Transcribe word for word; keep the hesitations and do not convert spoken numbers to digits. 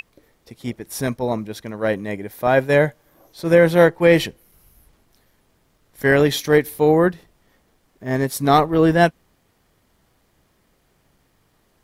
To keep it simple, I'm just going to write negative five there. So there's our equation. Fairly straightforward, and it's not really that